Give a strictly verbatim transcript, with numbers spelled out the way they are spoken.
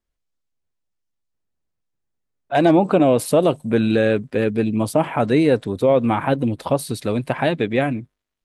انا ممكن اوصلك بال... ب- بالمصحة ديت وتقعد مع حد متخصص لو انت حابب يعني.